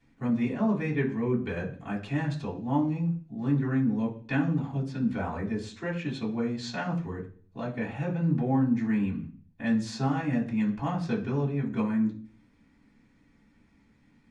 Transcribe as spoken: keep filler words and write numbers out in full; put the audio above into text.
From the elevated roadbed, I cast a longing, lingering look down the Hudson Valley that stretches away southward like a heaven-born dream, and sigh at the impossibility of going